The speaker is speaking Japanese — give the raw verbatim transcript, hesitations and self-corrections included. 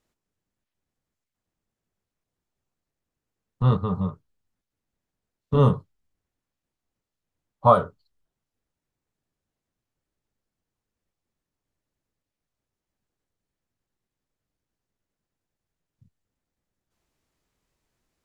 うん、うん、うん。うん。はい。